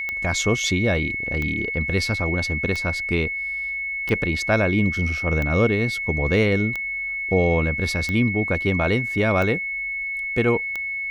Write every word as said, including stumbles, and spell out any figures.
casos sí, hay, hay empresas, algunas empresas que, que preinstala Linux en sus ordenadores, como Dell o la empresa Slimbook aquí en Valencia, ¿vale? Pero